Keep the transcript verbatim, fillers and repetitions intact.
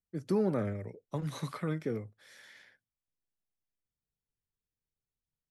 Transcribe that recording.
え、どうなんやろあんまわからんけど。